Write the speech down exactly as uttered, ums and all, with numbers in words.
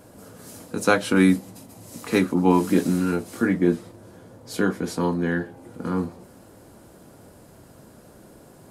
that's actually capable of getting a pretty good surface on there. Um,